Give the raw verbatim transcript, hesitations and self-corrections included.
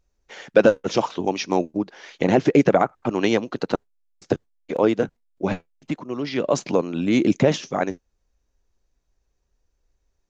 بدل شخص وهو مش موجود. يعني هل في اي تبعات قانونيه ممكن تتستخدم الاي اي ده؟ وهل في تكنولوجيا اصلا للكشف عن